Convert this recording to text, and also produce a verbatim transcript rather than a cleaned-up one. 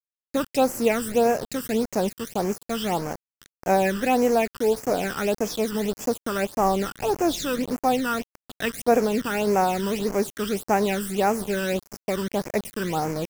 podczas jazdy czasami często sami stwarzamy. Branie leków, ale też rozmowy przez telefon, ale też fajna, eksperymentalna możliwość korzystania z jazdy w warunkach ekstremalnych.